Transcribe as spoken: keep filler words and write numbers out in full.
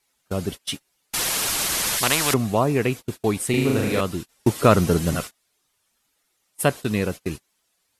அதிர்ச்சி. அனைவரும் வாயடைத்துப் போய் செய்வதறியாது உட்கார்ந்திருந்தனர். சற்று நேரத்தில்